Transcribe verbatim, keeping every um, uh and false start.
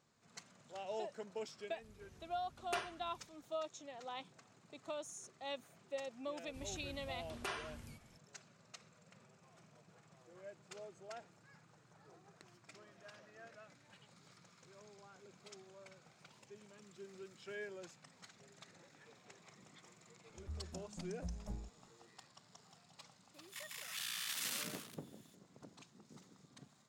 Like all but, combustion but engines. They're all cordoned off, unfortunately, because of the moving yeah, machinery. Moving parts, yeah. So we head towards left. Going down here, that's the all like little uh, steam engines and trailers. Little bus here.